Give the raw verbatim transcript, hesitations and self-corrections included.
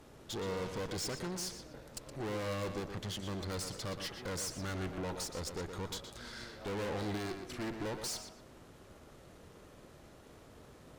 uh, thirty seconds, where the participant has to touch as many blocks as they could. There were only three blocks.